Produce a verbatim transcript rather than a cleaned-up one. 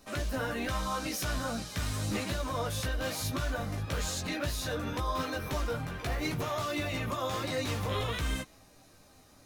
بهتر یا میزنم میگم عاشقش منم عشقی بشه مال خودم ای وای ای وای ای وای